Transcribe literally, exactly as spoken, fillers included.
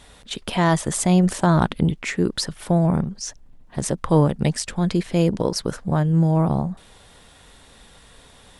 She casts the same thought into troops of forms, as a poet makes twenty fables with one moral.